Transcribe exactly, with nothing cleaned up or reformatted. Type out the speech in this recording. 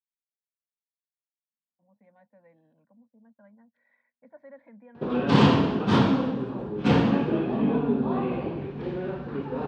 ¿Cómo se llama ese del, cómo se llama esta vaina? Esta serie argentina no es